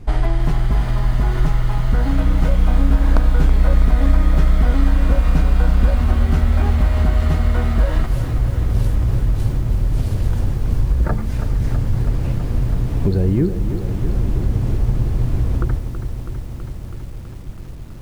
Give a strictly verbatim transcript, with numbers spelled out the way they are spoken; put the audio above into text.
Was that you?